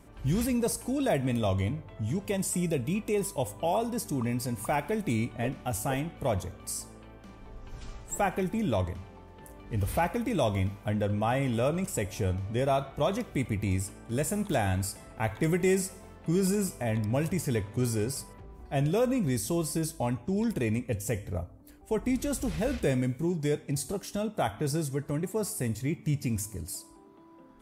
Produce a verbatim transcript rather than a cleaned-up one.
Using the school admin login, you can see the details of all the students and faculty and assigned projects. Faculty login. In the faculty login, under My Learning section, there are project P P Ts, lesson plans, activities, quizzes and multi-select quizzes, and learning resources on tool training, et cetera for teachers to help them improve their instructional practices with twenty-first century teaching skills.